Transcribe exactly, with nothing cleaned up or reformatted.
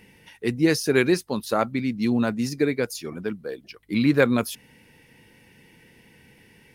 e di essere responsabili di una disgregazione del Belgio. Il leader nazionale